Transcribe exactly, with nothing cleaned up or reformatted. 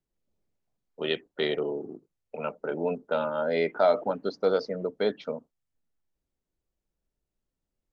Oye, pero una pregunta, eh, ¿cada cuánto estás haciendo pecho?